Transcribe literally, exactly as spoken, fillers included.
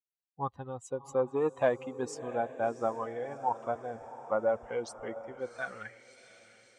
متناسب‌سازی ترکیب صورت در زوایای مختلف و در پرسپکتیو طراحی